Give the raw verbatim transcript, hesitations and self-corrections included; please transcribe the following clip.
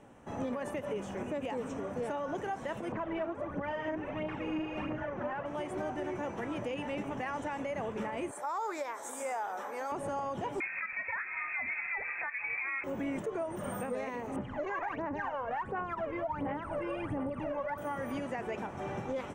Mm-hmm. West fiftieth Street. fiftieth yeah. Street, yeah. So look it up. Definitely come here with some friends, maybe have a nice little dinner. Bring your date, maybe for Valentine's Day. That would be nice. Oh yes. Yeah. You know, so definitely. Applebee's to go. Yeah. So that's our review on Applebee's, and we'll do more restaurant reviews as they come. Yeah.